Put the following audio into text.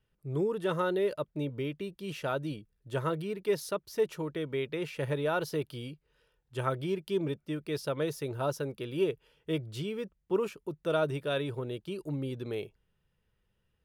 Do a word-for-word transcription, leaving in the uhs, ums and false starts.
नूरजहाँ ने अपनी बेटी की शादी जहाँगीर के सबसे छोटे बेटे शहरयार से की, जहाँगीर की मृत्यु के समय सिंहासन के लिए एक जीवित पुरुष उत्तराधिकारी होने की उम्मीद में।